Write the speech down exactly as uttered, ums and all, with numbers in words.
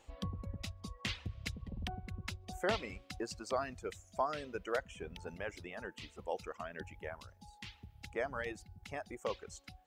Fermi is designed to find the directions and measure the energies of ultra-high energy gamma rays. Gamma rays can't be focused.